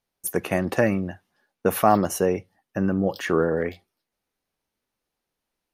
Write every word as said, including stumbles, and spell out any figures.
the canteen, the pharmacy and the mortuary.